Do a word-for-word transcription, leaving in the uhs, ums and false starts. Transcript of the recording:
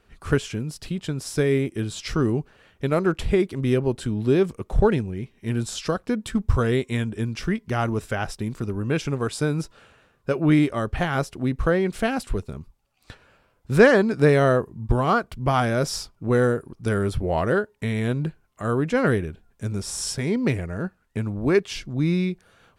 Christians teach and say it is true, and undertake and be able to live accordingly, and instructed to pray and entreat God with fasting for the remission of our sins that we are past, we pray and fast with them. Then they are brought by us where there is water and are regenerated in the same manner in which we